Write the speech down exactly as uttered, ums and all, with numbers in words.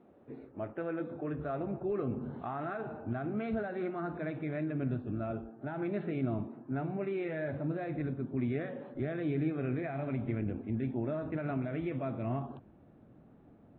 மற்றவர்களுக்கு கொடுத்தாலும் கூடும். ஆனால் நன்மைகள் அதிகமாக கிடைக்க வேண்டும் என்று சொன்னால் நாம் என்ன செய்யணும்? நம்முடைய சமுதாயத்தில் இருக்கக்கூடிய ஏழை எளியவர்களை அரவணைக்க வேண்டும். இன்றைக்கு உலகத்தில் நாம் நிறைய பார்க்கிறோம்.